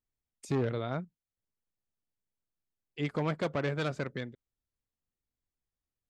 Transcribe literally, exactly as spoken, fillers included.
Sí, ¿verdad? ¿Y cómo escaparías de la serpiente?